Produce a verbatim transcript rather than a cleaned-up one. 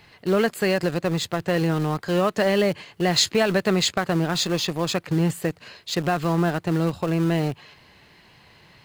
לא לציית לבית המשפט העליון, או הקריאות האלה להשפיע על בית המשפט, אמירה של יושב ראש הכנסת, שבא ואומר, אתם לא יכולים...